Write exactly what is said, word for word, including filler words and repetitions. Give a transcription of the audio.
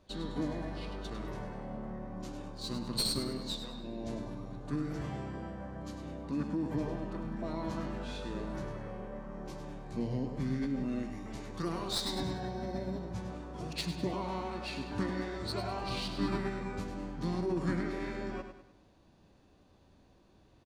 Цього життя, центр серця молоди, ти кого тримаєшся, твого імені красно, хочу бачити завжди дорогий.